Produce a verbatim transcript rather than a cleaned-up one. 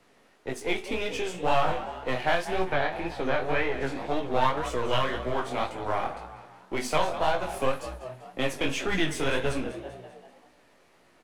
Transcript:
It's eighteen inches wide, it has no backing, so that way it doesn't hold water, so allow your boards not to rot. We sell it by the foot, and it's been treated so that it doesn't